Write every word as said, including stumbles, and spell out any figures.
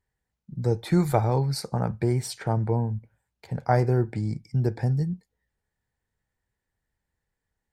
The two valves on a bass trombone can either be independent